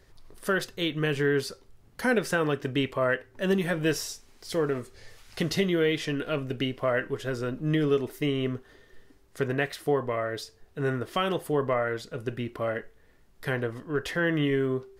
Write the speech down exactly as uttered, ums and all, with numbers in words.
first eight measures kind of sound like the B part, and then you have this sort of continuation of the B part, which has a new little theme for the next four bars, and then the final four bars of the B part kind of return you